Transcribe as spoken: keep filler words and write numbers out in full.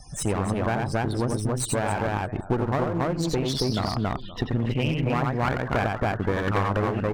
The army vast was was strapped with hard space enough to contain one white craft for their accommodation.